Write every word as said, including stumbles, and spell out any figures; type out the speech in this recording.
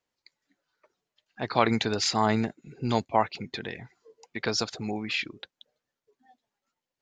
According to the sign, no parking today, because of the movie shoot.